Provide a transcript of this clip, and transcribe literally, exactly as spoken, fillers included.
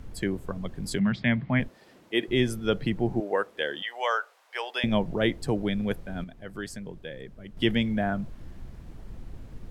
too from a consumer standpoint. It is the people who work there. You are building a right to win with them every single day by giving them